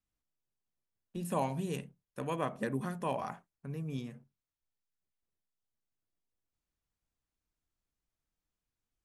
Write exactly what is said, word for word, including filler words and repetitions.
มีสองพี่แต่ว่าแบบอยากดูภาคต่ออ่ะมันไม่มี